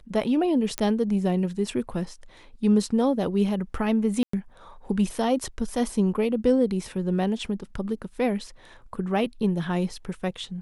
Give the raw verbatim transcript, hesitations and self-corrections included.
That you may understand the design of this request, you must know that we had a prime vizier, who besides possessing great abilities for the management of public affairs, could write in the highest perfection.